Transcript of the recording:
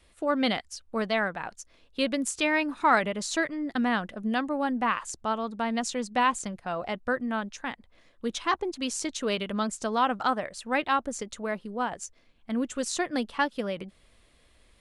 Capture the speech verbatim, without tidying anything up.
four minutes or thereabouts. He had been staring hard at a certain amount of number one Bass bottled by Messrs. Bass and Co. at Burton-on-Trent, which happened to be situated amongst a lot of others right opposite to where he was, and which was certainly calculated